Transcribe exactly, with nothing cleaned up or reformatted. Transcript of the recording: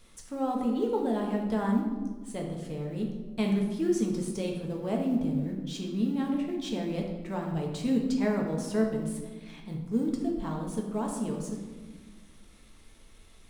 "For all the evil that I have done," said the fairy, and refusing to stay for the wedding dinner, she remounted her chariot, drawn by two terrible serpents, and flew to the palace of Graciosa.